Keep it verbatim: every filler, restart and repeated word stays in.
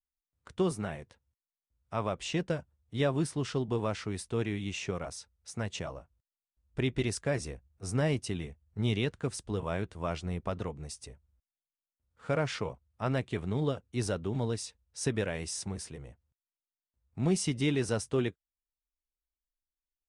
Кто знает. А вообще-то, я выслушал бы вашу историю еще раз, сначала. При пересказе, знаете ли, нередко всплывают важные подробности. Хорошо, она кивнула и задумалась, собираясь с мыслями. Мы сидели за столиком